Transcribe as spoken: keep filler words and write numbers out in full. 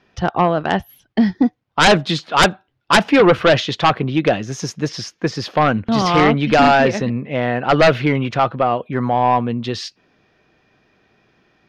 to all of us. I've just, I've, I feel refreshed just talking to you guys. This is, this is, this is fun. Aww, just hearing you guys. And, and I love hearing you talk about your mom and just,